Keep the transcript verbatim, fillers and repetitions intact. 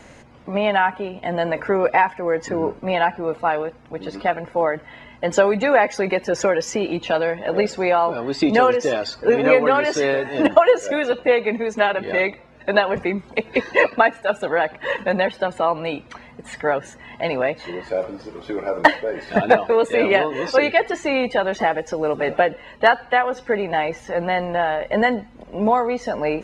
Miyazaki, and then the crew afterwards who mm-hmm. Miyazaki would fly with, which mm-hmm. is Kevin Ford. And so we do actually get to sort of see each other. At least we all well, we see each notice, other's desk. We, we know where notice, you sit and, notice who's a pig and who's not a yeah. pig. And that would be me. My stuff's a wreck, and their stuff's all neat. It's gross. Anyway. See what happens. We'll see what happens in space. I know. We'll see. Yeah. yeah. We'll, we'll, see. Well, you get to see each other's habits a little bit, but that that was pretty nice. And then uh, and then more recently,